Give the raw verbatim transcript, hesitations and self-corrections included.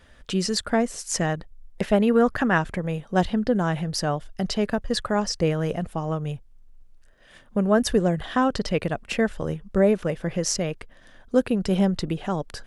Jesus Christ said, "If any will come after me, let him deny himself, and take up his cross daily, and follow me." When once we learn how to take it up cheerfully, bravely for his sake, looking to him to be helped,